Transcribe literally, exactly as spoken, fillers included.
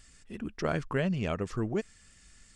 It would drive Granny out of her wit.